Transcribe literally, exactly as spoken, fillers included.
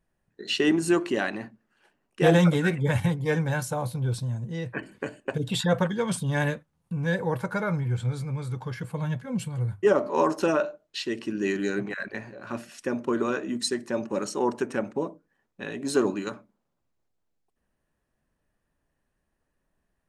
şeyimiz yok yani. Gel. Gelen gelir, gel- gelmeyen sağ olsun diyorsun yani. İyi. Peki şey yapabiliyor musun? Yani ne orta karar mı yürüyorsun? Hızlı hızlı koşu falan yapıyor musun orada? Yok, orta şekilde yürüyorum yani. Hafif tempo ile yüksek tempo arası orta tempo e, güzel oluyor.